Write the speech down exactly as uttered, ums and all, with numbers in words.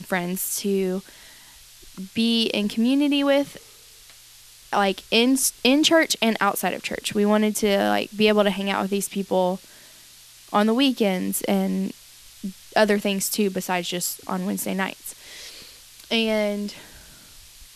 friends to be in community with, like in in church and outside of church. We wanted to like be able to hang out with these people on the weekends and other things too besides just on Wednesday nights. And